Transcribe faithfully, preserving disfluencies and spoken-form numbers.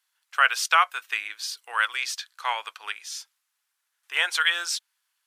Try to stop the thieves, or at least call the police. The answer is